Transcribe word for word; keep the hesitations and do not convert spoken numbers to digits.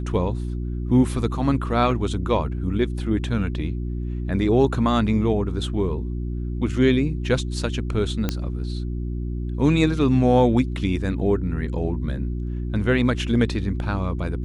twelfth, who for the common crowd was a God who lived through eternity and the all-commanding Lord of this world, was really just such a person as others, only a little more weakly than ordinary old men, and very much limited in power by the